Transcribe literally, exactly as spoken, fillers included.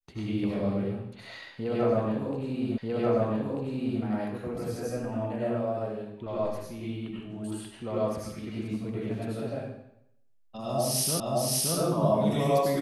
ठीक है भाई। ये बताओ मेरे को कि ये बताओ मेरे को कि माइक्रो प्रोसेसर नॉमिनल और clock speed boost clock speed के बीच में कोई डिफरेंस होता है? हाँ सर, हाँ सर, नॉर्मल क्लॉक स्पीड